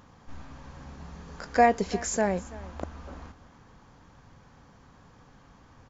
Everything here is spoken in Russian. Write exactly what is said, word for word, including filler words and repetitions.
какая то фиксай